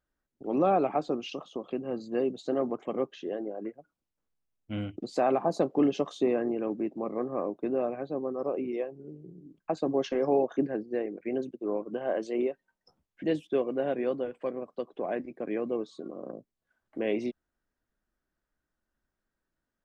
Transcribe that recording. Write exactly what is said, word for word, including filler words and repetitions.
والله على حسب الشخص واخدها ازاي، بس انا ما بتفرجش يعني عليها. امم. بس على حسب كل شخص يعني، لو بيتمرنها او كده، على حسب انا رأيي يعني. حسب هو شيء هو واخدها ازاي. ما في ناس بتبقى واخدها أذية، في ناس بتبقى واخدها رياضة يفرغ طاقته عادي كرياضة، بس ما ما يأذيش